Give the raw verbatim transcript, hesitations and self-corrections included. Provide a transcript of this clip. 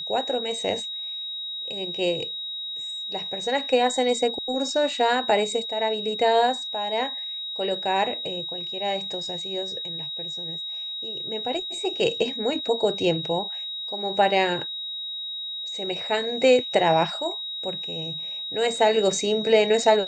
cuatro meses en que s- las personas que hacen ese curso ya parece estar habilitadas para colocar eh, cualquiera de estos ácidos en las personas. Y me parece que es muy poco tiempo como para semejante trabajo, porque no es algo simple, no es algo